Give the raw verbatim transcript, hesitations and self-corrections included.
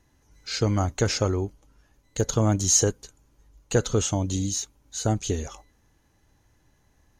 Chemin Cachalot, quatre-vingt-dix-sept, quatre cent dix Saint-Pierre